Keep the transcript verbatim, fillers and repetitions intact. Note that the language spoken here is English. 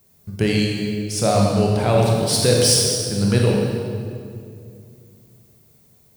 be some more palatable steps in the middle.